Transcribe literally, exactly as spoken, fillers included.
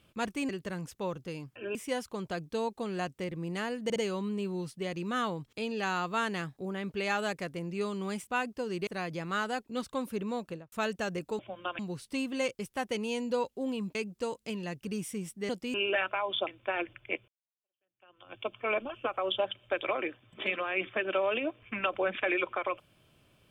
Martín, el transporte. Policías contactó con la terminal de ómnibus de Arimao, en La Habana. Una empleada que atendió nuestro pacto directa llamada nos confirmó que la falta de combustible está teniendo un impacto en la crisis de la causa ambiental que presentando estos problemas. La causa es petróleo. Si no hay petróleo, no pueden salir los carros.